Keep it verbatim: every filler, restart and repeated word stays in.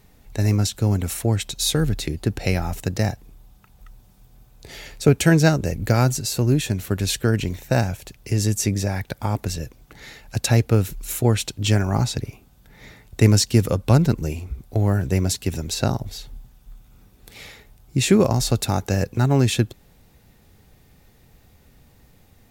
then they must go into forced servitude to pay off the debt. So it turns out that God's solution for discouraging theft is its exact opposite, a type of forced generosity. They must give abundantly, or they must give themselves. Yeshua also taught that not only should